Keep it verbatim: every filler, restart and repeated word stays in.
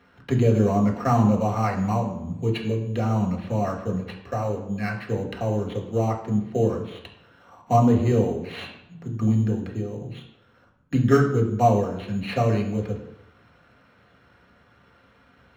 together on the crown of a high mountain which looked down afar from its proud natural towers of rock and forest, on the hills, the dwindled hills, begirt with bowers and shouting with a